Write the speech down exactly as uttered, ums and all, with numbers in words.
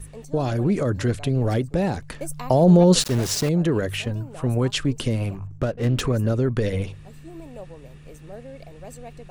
Why, we are drifting right back, almost in the same direction from which we came, but into another bay. A human nobleman is murdered and resurrected